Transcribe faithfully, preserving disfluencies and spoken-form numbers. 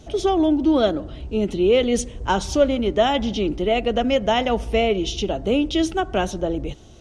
ao longo do ano, entre eles a solenidade de entrega da medalha Alferes Tiradentes na Praça da Liberdade.